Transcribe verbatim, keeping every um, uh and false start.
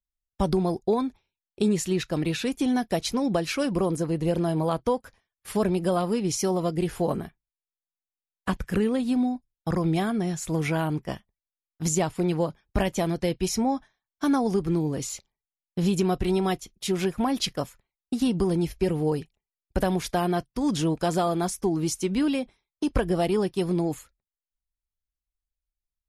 — подумал он и не слишком решительно качнул большой бронзовый дверной молоток в форме головы веселого грифона. Открыла ему румяная служанка. Взяв у него протянутое письмо, она улыбнулась. Видимо, принимать чужих мальчиков ей было не впервой, потому что она тут же указала на стул в вестибюле и проговорила, кивнув: